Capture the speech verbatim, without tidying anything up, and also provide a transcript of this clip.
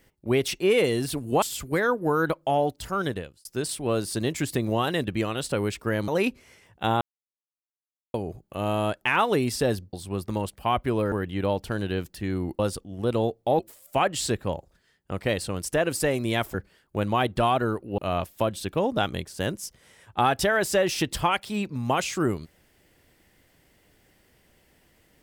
which is what swear word alternatives. This was an interesting one, and to be honest, I wish Grandma Allie. Uh, oh, uh, Allie says was the most popular word you'd alternative to was little alt fudgesicle. Okay, so instead of saying the F when my daughter was uh, fudgesicle, that makes sense. Uh, Tara says shiitake mushroom.